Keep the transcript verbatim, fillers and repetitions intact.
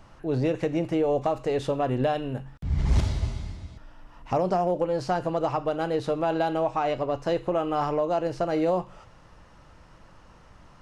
wasiirka diinta iyo awqaafta ee Somaliland. xarunta xuquuqul insaanka madaxa bannaan ee Somaliland waxa ay qabatay kulan looga arinsanayo